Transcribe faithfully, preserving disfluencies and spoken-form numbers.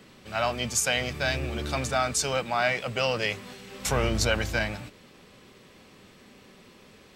I don't need to say anything. When it comes down to it, my ability proves everything.